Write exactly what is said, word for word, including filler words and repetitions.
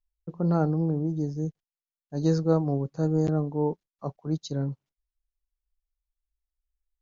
ariko nta n'umwe wigeze agezwa mu butabera ngo akurikiranwe